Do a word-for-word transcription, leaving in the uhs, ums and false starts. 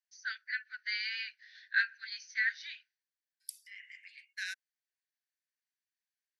para poder a polícia agir.